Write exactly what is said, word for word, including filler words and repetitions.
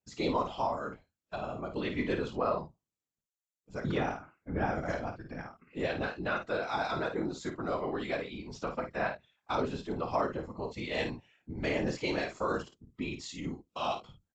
this game on hard. Um, I believe you did as well. Is that correct? Yeah, I mean, I, okay. I left it down. Yeah, not not the. I, I'm not doing the supernova where you got to eat and stuff like that. I was just doing the hard difficulty, and man, this game at first beats you up.